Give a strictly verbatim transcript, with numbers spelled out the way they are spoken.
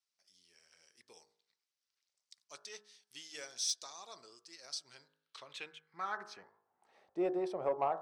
i, øh, i bogen. Og det vi starter med, det er simpelthen content marketing. Det er det, som Help Marketing